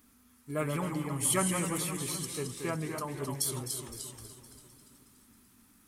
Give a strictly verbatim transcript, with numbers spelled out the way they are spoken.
L'avion n'ayant jamais reçu de système permettant de les tirer.